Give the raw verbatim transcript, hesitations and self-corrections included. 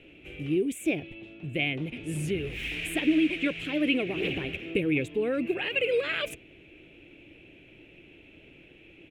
You sip, then zoom. Suddenly, you're piloting a rocket bike. Barriers blur, gravity laughs.